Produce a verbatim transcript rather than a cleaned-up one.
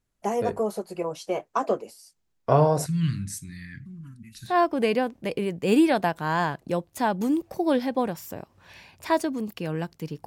大네.学を卒業して後です。 아,そうなんですね. 차하고 내려, 내, 내리려다가 옆차 문콕을 해버렸어요. 차주분께 연락드리고